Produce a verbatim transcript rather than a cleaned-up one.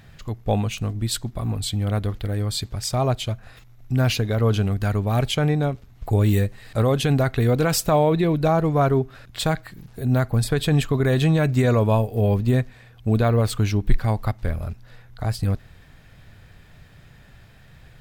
pomoćnog biskupa monsignora doktora Josipa Salača, našega rođenog Daruvarčanina, koji je rođen, dakle, i odrastao ovdje u Daruvaru, čak nakon svećeničkog ređenja djelovao ovdje u Daruvarskoj župi kao kapelan. Kasnije